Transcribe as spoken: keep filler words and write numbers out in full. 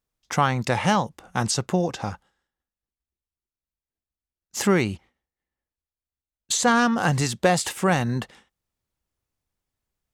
trying to help and support her. three. Sam and his best friend